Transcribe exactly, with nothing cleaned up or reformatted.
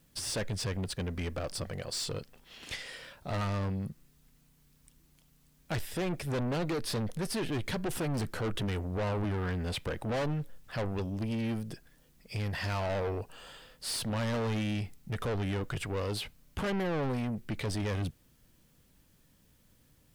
second segment's going to be about something else. So, um, I think the Nuggets, and this is a couple things occurred to me while we were in this break. One, how relieved and how smiley Nikola Jokic was, primarily because he had his